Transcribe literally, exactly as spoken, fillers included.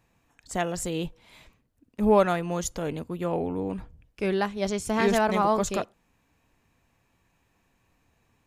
sellaisia huonoja muistoja niin kuin jouluun. Kyllä, ja siis sehän just se varmaan niin onkin. Koska